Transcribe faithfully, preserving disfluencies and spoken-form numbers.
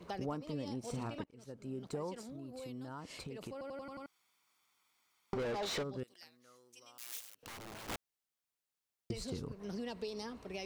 One thing that needs to happen is that the adults need to not take it. Their children are no longer. Eso nos dio una pena porque